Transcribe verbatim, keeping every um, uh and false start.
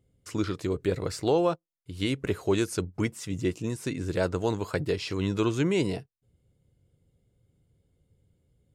слышит его первое слово, ей приходится быть свидетельницей из ряда вон выходящего недоразумения.